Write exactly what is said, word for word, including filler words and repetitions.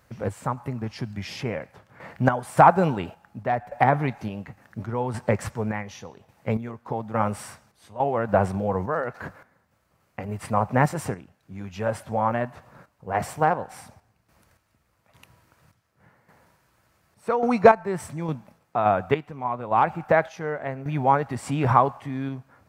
as something that should be shared. Now suddenly that everything grows exponentially and your code runs slower, does more work, and it's not necessary. You just wanted less levels. So we got this new uh, data model architecture, and we wanted to see how to